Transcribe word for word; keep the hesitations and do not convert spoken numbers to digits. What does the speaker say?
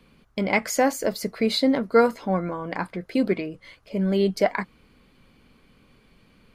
An excess of secretion of growth hormone after puberty can lead to acne.